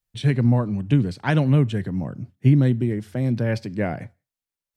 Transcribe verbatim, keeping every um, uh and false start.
Jacob Martin would do this. I don't know Jacob Martin. He may be a fantastic guy.